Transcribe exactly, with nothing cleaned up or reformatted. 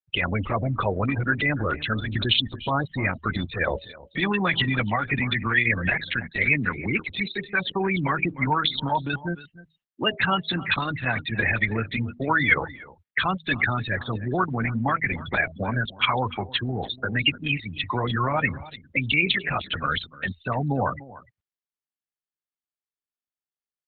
Gambling problem? Call one eight hundred gambler. Terms and conditions apply. See app for details. Feeling like you need a marketing degree and an extra day in your week to successfully market your small business? Let Constant Contact do the heavy lifting for you. Constant Contact's award-winning marketing platform has powerful tools that make it easy to grow your audience, engage your customers, and sell more.